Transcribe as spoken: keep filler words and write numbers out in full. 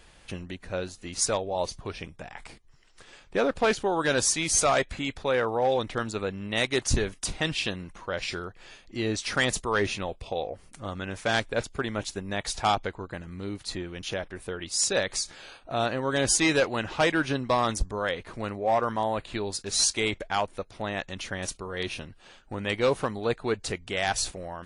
because the cell wall is pushing back. The other place where we're going to see psi p play a role in terms of a negative tension pressure is transpirational pull. Um, and in fact, that's pretty much the next topic we're going to move to in chapter thirty-six. Uh, and we're going to see that when hydrogen bonds break, when water molecules escape out the plant in transpiration, when they go from liquid to gas form,